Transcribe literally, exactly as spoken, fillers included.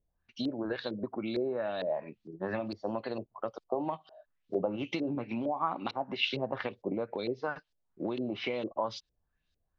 كتير ودخل بكليه يعني زي ما بيسموها كده من كليات القمه، وبقيه المجموعه ما حدش فيها دخل كليه كويسه، واللي شال اصلا